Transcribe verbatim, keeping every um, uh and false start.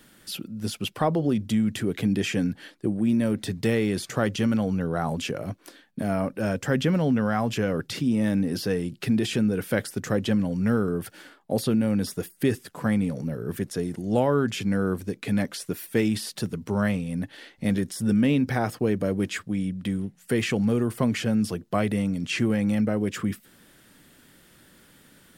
This was probably due to a condition that we know today as trigeminal neuralgia. Now, uh, trigeminal neuralgia, or T N, is a condition that affects the trigeminal nerve, also known as the fifth cranial nerve. It's a large nerve that connects the face to the brain, and it's the main pathway by which we do facial motor functions like biting and chewing, and by which we